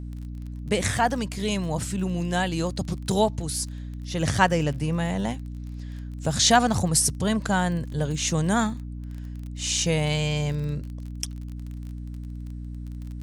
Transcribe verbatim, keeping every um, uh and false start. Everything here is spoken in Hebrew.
באחד המקרים הוא אפילו מונה להיות אפוטרופוס של אחד הילדים האלה. ועכשיו אנחנו מספרים כאן לראשונה